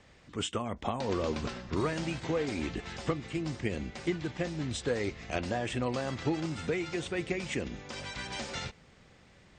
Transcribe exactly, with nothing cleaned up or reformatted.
Superstar power of Randy Quaid from Kingpin, Independence Day, and National Lampoon's Vegas Vacation.